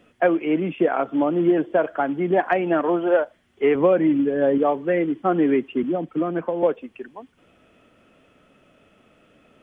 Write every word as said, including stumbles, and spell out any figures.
او ایریش آسمانی یه سر قندیل عین روز ایواری یازده نیسان ویچیلیان پلان خواهی چی کرمون